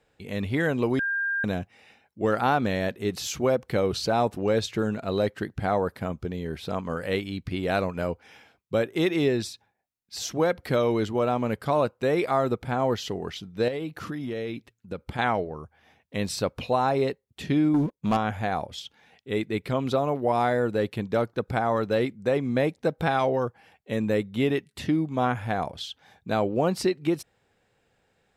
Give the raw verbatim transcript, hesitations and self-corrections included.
And here in Louisiana, where I'm at, it's SWEPCO, Southwestern Electric Power Company or something, or A E P, I don't know. But it is, SWEPCO is what I'm going to call it. They are the power source. They create the power and supply it to my house. It, it comes on a wire. They conduct the power. They they make the power, and they get it to my house. Now, once it gets